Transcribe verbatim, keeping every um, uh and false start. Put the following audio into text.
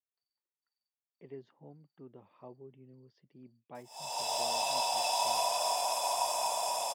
It is home to the Howard University Bison Football Athletic Club.